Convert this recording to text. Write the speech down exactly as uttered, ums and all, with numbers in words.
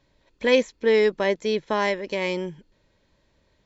Place blue by d five again.